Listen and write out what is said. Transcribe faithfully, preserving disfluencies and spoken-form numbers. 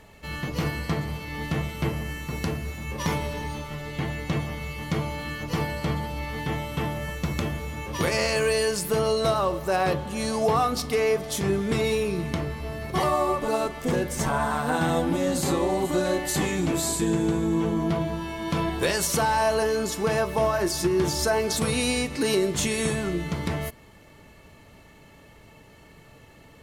Where is the love that you once gave to me? Oh, but the time is over too soon. There's silence where voices sang sweetly in tune.